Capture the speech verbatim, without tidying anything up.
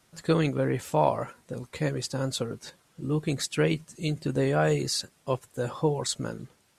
"Not going very far," the alchemist answered, looking straight into the eyes of the horseman.